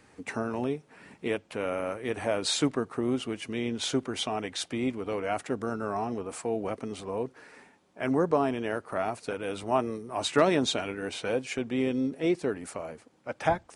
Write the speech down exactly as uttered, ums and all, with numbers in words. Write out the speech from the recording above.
internally. It, uh, it has super cruise, which means supersonic speed without afterburner on, with a full weapons load. And we're buying an aircraft that, as one Australian senator said, should be an A thirty-five, attack